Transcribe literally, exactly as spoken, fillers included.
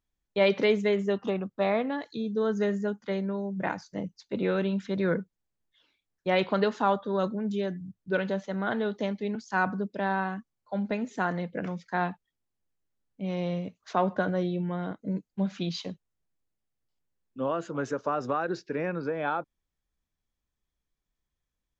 E aí, três vezes eu treino perna e duas vezes eu treino braço, né? Superior e inferior. E aí, quando eu falto algum dia durante a semana, eu tento ir no sábado para compensar, né? Para não ficar é, faltando aí uma, uma ficha. Nossa, mas você faz vários treinos, hein?